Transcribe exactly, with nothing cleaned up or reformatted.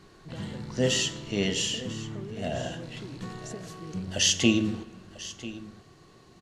This is uh, a steam, a steam